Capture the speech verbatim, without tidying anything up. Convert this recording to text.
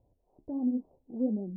Spanish women.